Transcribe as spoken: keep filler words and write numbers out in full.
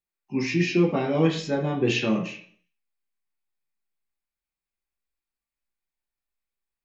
گوشیش رو براش زدم به شارژ.